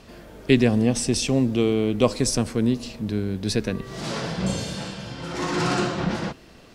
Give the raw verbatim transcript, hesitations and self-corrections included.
et dernière session d'orchestre symphonique de, de cette année.